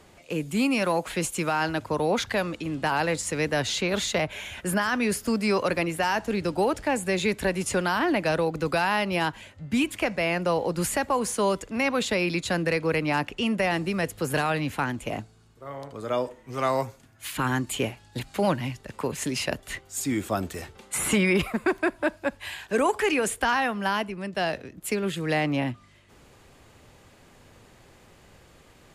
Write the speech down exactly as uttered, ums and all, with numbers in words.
Edini rock festival na Koroškem in daleč seveda širše. Z nami v studiu organizatorji dogodka, zdaj že tradicionalnega rock dogajanja, bitke bendov od vse povsod, Nebojša Ilić, Andrej Gorenjak in Dejan Dimec. Pozdravljeni, fantje. Zdravo. Pozdrav. Zdravo. Fantje, lepo, ne, tako slišati. Sivi fantje. Sivi. Rockerji ostajajo mladi, menda celo življenje.